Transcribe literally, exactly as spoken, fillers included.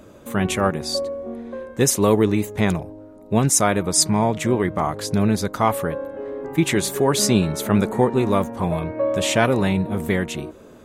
French artist. This low-relief panel, one side of a small jewelry box known as a coffret, features four scenes from the courtly love poem, The Chatelaine of Vergy.